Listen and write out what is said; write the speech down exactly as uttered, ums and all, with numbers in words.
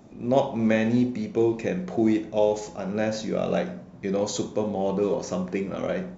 not many people can pull it off unless you are like you know supermodel or something lah right